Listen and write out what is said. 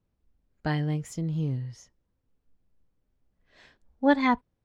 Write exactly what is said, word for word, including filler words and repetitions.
by Langston Hughes. What happened?